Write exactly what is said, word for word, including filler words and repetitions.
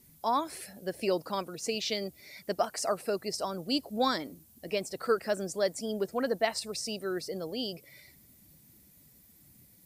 Off the field conversation, the Bucs are focused on week one against a Kirk Cousins-led team with one of the best receivers in the league.